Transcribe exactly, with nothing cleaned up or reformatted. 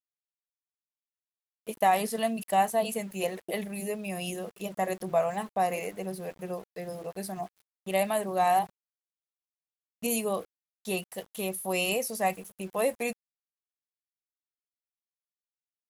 Estaba yo sola en mi casa y sentí el, el ruido en mi oído y hasta retumbaron las paredes de lo, de lo, de lo duro que sonó. Y era de madrugada. Y digo, ¿qué, qué fue eso? O sea, ¿qué tipo de espíritu?